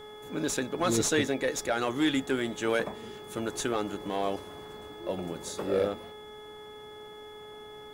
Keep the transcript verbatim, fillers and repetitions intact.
When the season, but once yes. the season gets going, I really do enjoy it from the two hundred mile onwards. Yeah. Uh,